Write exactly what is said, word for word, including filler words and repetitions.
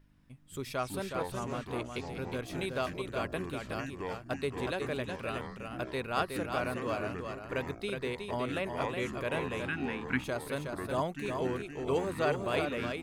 ਸੁਸ਼ਾਸਨ ਪ੍ਰਥਾਵਾਂ ਤੇ ਇੱਕ ਪ੍ਰਦਰਸ਼ਨੀ ਦਾ ਉਦਘਾਟਨ ਕੀਤਾ ਅਤੇ ਜ਼ਿਲ੍ਹਾ ਕਲੈਕਟਰਾਂ ਅਤੇ ਰਾਜ ਸਰਕਾਰਾਂ ਦੁਆਰਾ ਪ੍ਰਗਤੀ ਦੇ ਔਨਲਾਈਨ ਅਪਡੇਟ ਕਰਨ ਲਈ ਪ੍ਰਸ਼ਾਸਨ ਗਾਓਂ ਕੀ ਔਰ ਦੋ ਹਜ਼ਾਰ ਬਾਈ ਲਈ